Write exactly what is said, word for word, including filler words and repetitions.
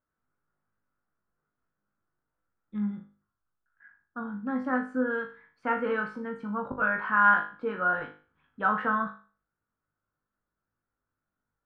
嗯。啊，那下次霞姐有新的情况，或者她这个摇伤